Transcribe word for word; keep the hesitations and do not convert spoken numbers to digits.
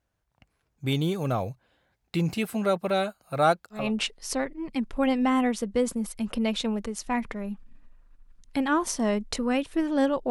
बिनि उनाव, दिन्थिफुंग्राफोरा राग arrange certain important matters of business in connection with his factory, and also to wait for the little